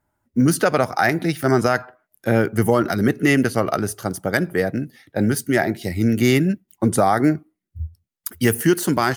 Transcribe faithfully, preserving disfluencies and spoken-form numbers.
Müsste aber doch eigentlich, wenn man sagt, äh, wir wollen alle mitnehmen, das soll alles transparent werden, dann müssten wir eigentlich ja hingehen und sagen, ihr führt zum Beispiel